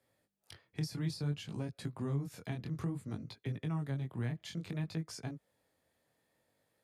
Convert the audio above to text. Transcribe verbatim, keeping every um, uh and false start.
His research led to growth and improvement in inorganic reaction kinetics and